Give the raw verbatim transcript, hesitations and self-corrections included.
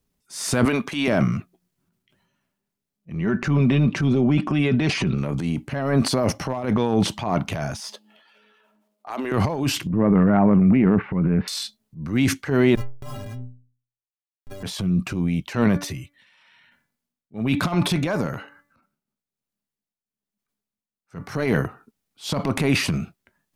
seven p.m., and you're tuned into the weekly edition of the Parents of Prodigals podcast. I'm your host, Brother Alan Weir, for this brief period listen to eternity, when we come together for prayer, supplication,